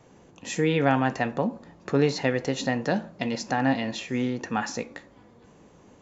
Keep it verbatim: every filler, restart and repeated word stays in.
Sree Ramar Temple Police Heritage Centre and Istana and Sri Temasek